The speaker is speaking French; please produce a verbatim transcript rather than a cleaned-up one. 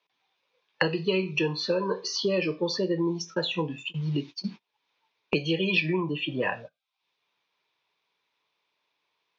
Abigail Johnson siège au conseil d'administration de Fidelity et dirige l'une des filiales.